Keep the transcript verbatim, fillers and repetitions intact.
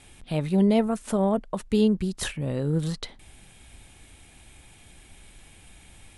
Have you never thought of being betrothed?